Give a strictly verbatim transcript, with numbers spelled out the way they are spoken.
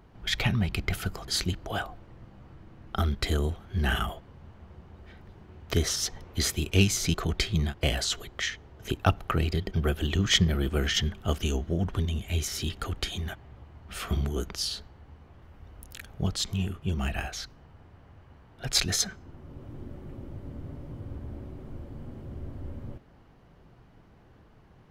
which can make it difficult to sleep well. Until now. This is the A C Cortina Air Switch, the upgraded and revolutionary version of the award-winning A C Cortina from Woods. What's new, you might ask? Let's listen.